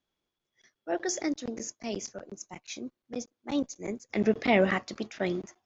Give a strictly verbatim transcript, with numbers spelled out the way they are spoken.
Workers entering the space for inspection, maintenance and repair had to be trained.